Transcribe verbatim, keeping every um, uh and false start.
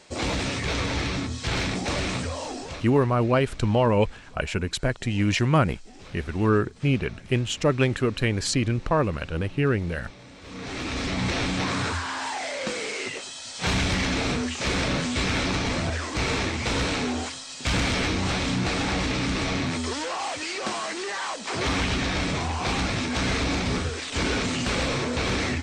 If you were my wife tomorrow, I should expect to use your money, if it were needed, in struggling to obtain a seat in Parliament and a hearing there.